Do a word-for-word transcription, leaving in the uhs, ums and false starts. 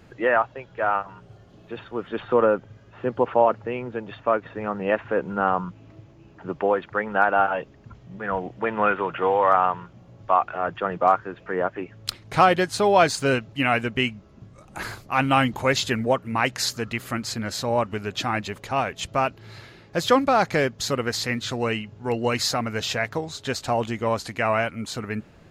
But yeah, I think um, just we've just sort of simplified things and just focusing on the effort, and um, the boys bring that, uh, win, or, win, lose or draw. Um, but uh, Johnny Barker's pretty happy. Cade, it's always the you know the big unknown question: what makes the difference in a side with the change of coach? But has John Barker sort of essentially released some of the shackles? Just told you guys to go out and sort of in,